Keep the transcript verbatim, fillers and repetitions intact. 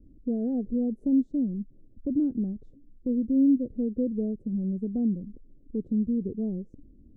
whereof he had some shame, but not much, for he deemed that her good will to him was abundant, which indeed it was.